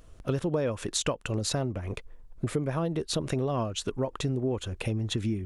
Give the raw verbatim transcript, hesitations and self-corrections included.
A little way off it stopped on a sandbank, and from behind it something large that rocked in the water came into view.